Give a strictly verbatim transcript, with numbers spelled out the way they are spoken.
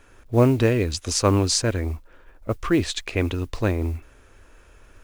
One day as the sun was setting, a priest came to the plain.